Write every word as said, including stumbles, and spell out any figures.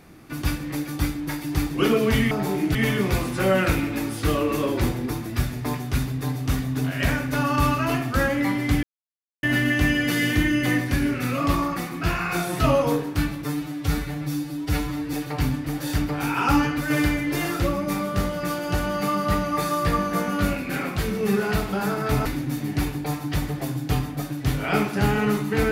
With the wheels turning slow, and all I pray to the Lord my soul. I pray the Lord now to right my. I'm tired of